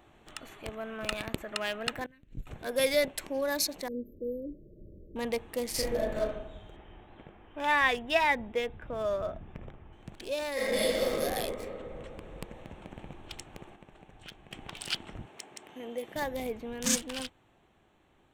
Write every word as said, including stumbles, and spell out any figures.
उसके बाद मैं यहाँ सर्वाइवल करना। अगर ये थोड़ा सा चांस मैं देख कैसे हाँ ये देखो ये देखो गाइस, देखा गाइस मैंने इतना